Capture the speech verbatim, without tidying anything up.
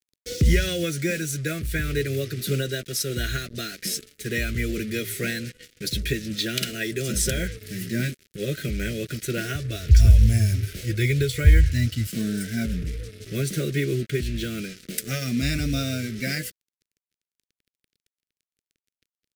Yo, what's good? It's Dumbfounded, and welcome to another episode of The Hot Box. Today I'm here with a good friend, Mister Pigeon John. How you doing, sir? How you doing? Welcome, man. Welcome to The Hot Box. Oh, man. You digging this right here? Thank you for having me. Why don't you tell the people who Pigeon John is? Oh, man, I'm a guy